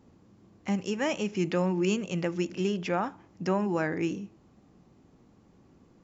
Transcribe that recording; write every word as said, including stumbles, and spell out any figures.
and even if you don't win in the weekly draw don't worry